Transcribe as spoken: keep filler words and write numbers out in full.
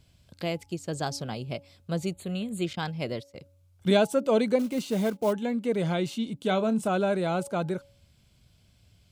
कैद की सजा सुनाई है। मजीद सुनिए ज़ीशान हैदर से। रियासत ओरेगन के शहर पोर्टलैंड के रिहायशी इक्यावन साला रियाज कादिर